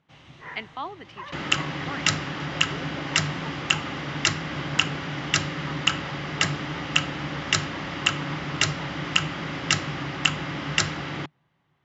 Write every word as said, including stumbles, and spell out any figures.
and follow the teachings of the client.